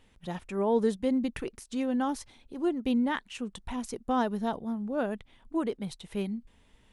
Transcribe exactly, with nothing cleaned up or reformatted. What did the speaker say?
But after all there's been betwixt you and us, it wouldn't be natural to pass it by without one word, would it, Mister Finn?"